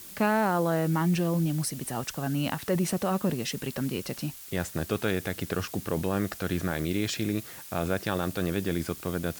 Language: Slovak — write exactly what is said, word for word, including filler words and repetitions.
ale manžel nemusí byť zaočkovaný a vtedy sa to ako rieši pri tom dieťati? Jasné, toto je taký trošku problém, ktorý sme aj my riešili a zatiaľ nám to nevedeli zodpovedať